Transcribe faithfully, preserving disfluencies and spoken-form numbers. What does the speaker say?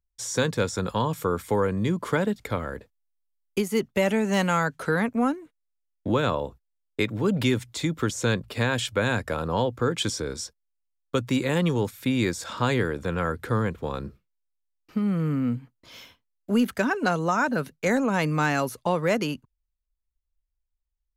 sent us an offer for a new credit card. Is it better than our current one? Well, it would give two percent cash back on all purchases, but the annual fee is higher than our current one. Hmm. We've gotten a lot of airline miles already.